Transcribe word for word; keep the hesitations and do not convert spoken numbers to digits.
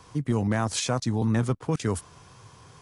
Keep your mouth shut. You will never put your